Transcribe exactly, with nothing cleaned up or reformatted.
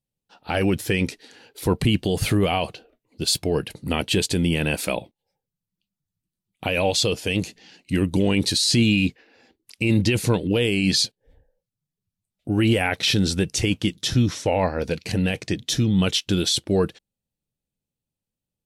I would think, for people throughout the sport, not just in the N F L. I also think you're going to see in different ways reactions that take it too far, that connect it too much to the sport.